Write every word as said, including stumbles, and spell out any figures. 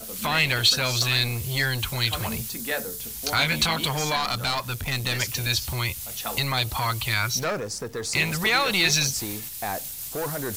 find ourselves in here in twenty twenty. I haven't talked a whole lot about the pandemic to this point in my podcast. Notice that there's and the reality is, is at four hundred